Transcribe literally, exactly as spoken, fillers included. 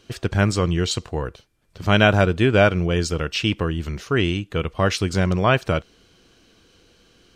It depends on your support. To find out how to do that in ways that are cheap or even free, go to partially examined life dot com.